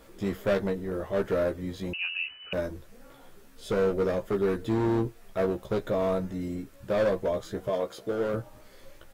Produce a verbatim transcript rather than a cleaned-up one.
defragment your hard drive using ten. So without further ado, I will click on the dialog box in File Explorer,